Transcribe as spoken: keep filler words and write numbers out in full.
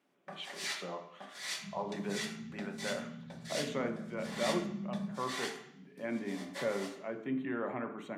So I'll leave it leave it there. I just thought that, that was a perfect ending, because I think you're one hundred percent